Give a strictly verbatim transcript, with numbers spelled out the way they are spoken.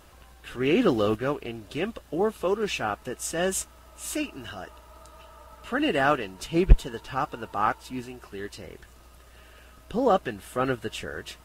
Create a logo in GIMP or Photoshop that says Satan Hut. Print it out and tape it to the top of the box using clear tape. Pull up in front of the church